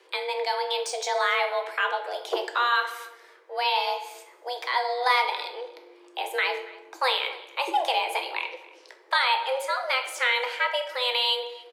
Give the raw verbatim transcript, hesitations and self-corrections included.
And then going into July, we'll probably kick off with week eleven is my plan. I think it is anyway. But until next time, happy planning.